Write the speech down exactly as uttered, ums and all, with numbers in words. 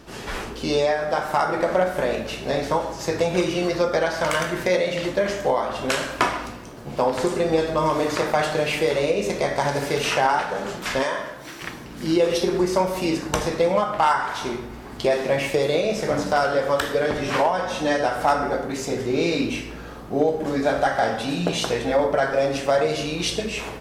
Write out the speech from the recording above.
que é da fábrica para frente, né? Então você tem regimes operacionais diferentes de transporte, né? Então o suprimento normalmente você faz transferência, que é a carga fechada, né? E a distribuição física, você tem uma parte que é a transferência, quando você está levando grandes lotes, né, da fábrica para os C Ds, ou para os atacadistas, né, ou para grandes varejistas,